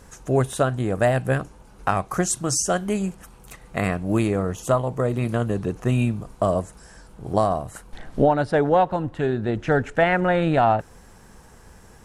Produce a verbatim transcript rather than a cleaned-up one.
fourth Sunday of Advent, our Christmas Sunday, and we are celebrating under the theme of love. I want to say welcome to the church family. Uh,